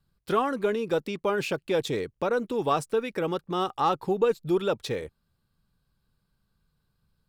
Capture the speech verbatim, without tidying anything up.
ત્રણ ગણી ગતિ પણ શક્ય છે, પરંતુ વાસ્તવિક રમતમાં આ ખૂબ જ દુર્લભ છે.